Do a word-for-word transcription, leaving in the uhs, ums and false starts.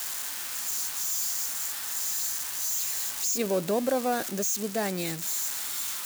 Всего доброго, до свидания.